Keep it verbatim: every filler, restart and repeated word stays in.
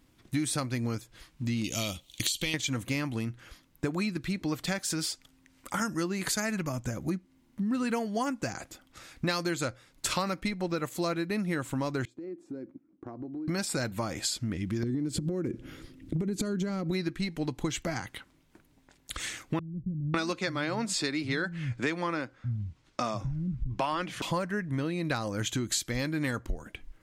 do something with the uh, expansion of gambling that we, the people of Texas, aren't really excited about that. We really don't want that. Now, there's a ton of people that are flooded in here from other states that probably miss that vice. Maybe they're going to support it. But it's our job, we the people, to push back. When I look at my own city here, they want to uh, bond for one hundred million dollars to expand an airport.